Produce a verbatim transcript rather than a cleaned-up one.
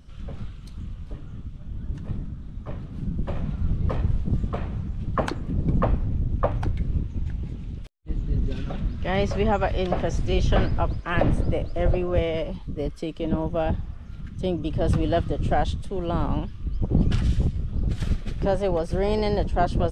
Guys, we have an infestation of ants. They're everywhere. They're taking over. I think because we left the trash too long. Because it was raining, the trash was